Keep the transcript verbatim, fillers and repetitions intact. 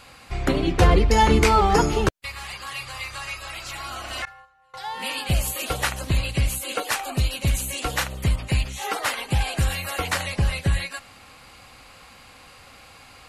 मेरी प्यारी प्यारी वो आँखें